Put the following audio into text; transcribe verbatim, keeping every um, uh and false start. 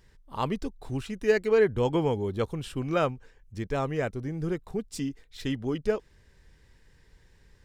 আমি তো খুশিতে একেবারে ডগমগ যখন শুনলাম যেটা আমি এতদিন ধরে খুঁজছি সেই বইটা